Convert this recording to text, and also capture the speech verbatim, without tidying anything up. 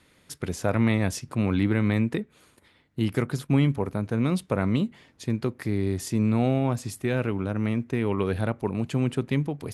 expresarme así como libremente. Y creo que es muy importante, al menos para mí. Siento que si no asistiera regularmente o lo dejara por mucho, mucho tiempo, pues